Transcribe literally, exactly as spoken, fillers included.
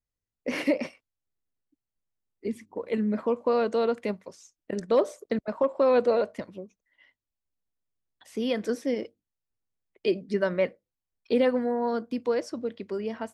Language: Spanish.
Es cu- el mejor juego de todos los tiempos. El dos el mejor juego de todos los tiempos. Sí, entonces eh, yo también. Era como tipo eso, porque podías